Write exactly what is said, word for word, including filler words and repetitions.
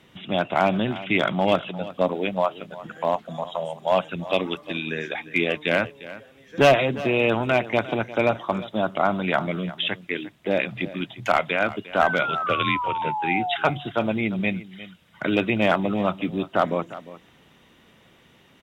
سمعت عامل في مواسم الذروة، مواسم النفاق ومواسم ذروة الاحتياجات، زائد هناك ثلاثة آلاف وخمسمائة عامل يعملون بشكل دائم في بيوت التعبئة بالتعبئة والتغليف والتدريج. خمسة وثمانين من الذين يعملون في بيوت التعبئة